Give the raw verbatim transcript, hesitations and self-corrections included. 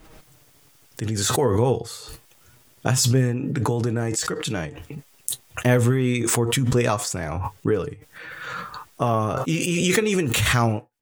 They need to score goals. That's been the Golden Knights' kryptonite. Every for two playoffs now, really. Uh, you, you can even count